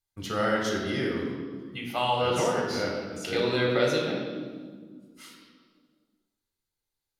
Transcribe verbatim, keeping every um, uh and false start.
In charge of you. You follow those That's orders. yeah, that's it. Kill their president?